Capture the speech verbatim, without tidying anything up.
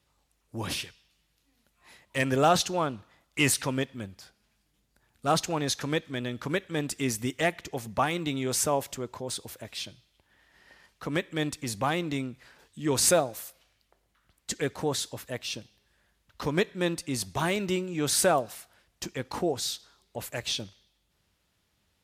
worship. And the last one is commitment. Last one is commitment, and commitment is the act of binding yourself to a course of action. Commitment is binding yourself to a course of action. Commitment is binding yourself to a course of action.